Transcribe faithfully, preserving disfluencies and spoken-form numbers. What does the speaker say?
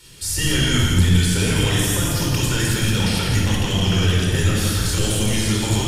C L E venait de célébrer les cinq photos sélectionnées dans chaque département de Nouvelle-Aquitaine seront soumises au